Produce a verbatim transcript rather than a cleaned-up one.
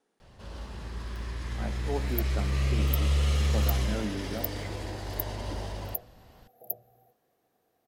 I taught you some things because I know you well.